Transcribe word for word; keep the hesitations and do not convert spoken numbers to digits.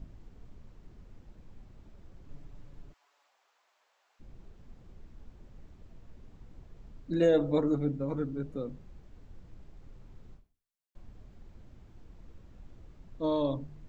لعب برضه في الدوري الإيطالي. اه.